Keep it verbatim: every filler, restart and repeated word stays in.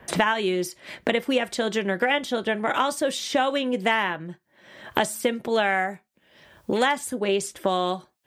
values. But if we have children or grandchildren, we're also showing them a simpler, less wasteful,